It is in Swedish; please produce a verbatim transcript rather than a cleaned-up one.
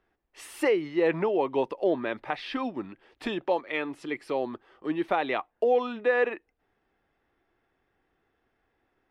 säger något om en person. Typ om ens liksom ungefärliga ålder,